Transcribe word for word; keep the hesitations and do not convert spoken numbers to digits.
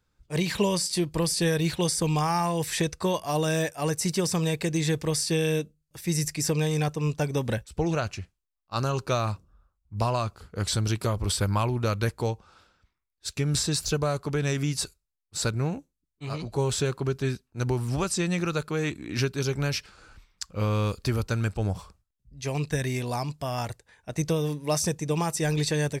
Rýchlosť, proste rýchlosť som mal, všetko, ale, ale cítil som niekedy, že proste fyzicky som není na tom tak dobre. Spoluhráči. Anelka, Balak, jak jsem říkal, prostě Maluda, Deko. S kým jsi třeba jakoby nejvíc sednul? Mm-hmm. A u koho si jakoby ty, nebo vůbec je někdo takovej, že ty řekneš, uh, ty ten mi pomohl. John Terry, Lampard a títo vlastne tí domáci Angličania, tak